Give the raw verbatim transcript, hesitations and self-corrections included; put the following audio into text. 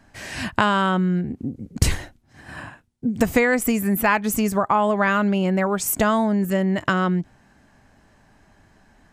Um, the Pharisees and Sadducees were all around me, and there were stones, and um,